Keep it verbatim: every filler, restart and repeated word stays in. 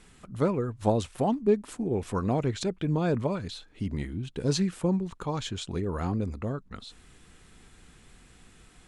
But Veller was one big fool for not accepting my advice, he mused as he fumbled cautiously around in the darkness.